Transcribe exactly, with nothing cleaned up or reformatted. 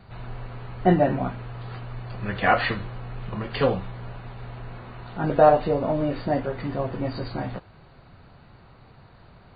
And then what? I'm going to capture him. I'm going to kill him. On the battlefield, only a sniper can go up against a sniper.